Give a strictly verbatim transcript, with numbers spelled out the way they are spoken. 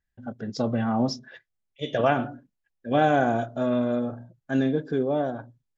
นะครับเป็นซอฟต์แวร์เฮาส์แต่ว่าแต่ว่าเอ่ออันนึงก็คือว่า